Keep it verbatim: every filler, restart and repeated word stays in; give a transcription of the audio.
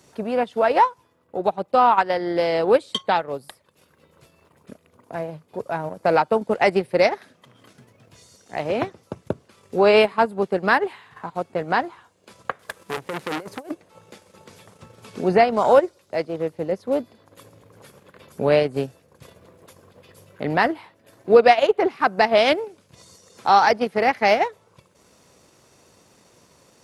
كبيره شويه وبحطها على الوش بتاع الرز اهي اهو. طلعتهم كل ادي الفراخ اهي، وهظبط الملح، هحط الملح والفلفل الاسود، وزي ما قلت ادي الفلفل الاسود وادي الملح، وبقيه الحبهان اه ادي الفراخ اهي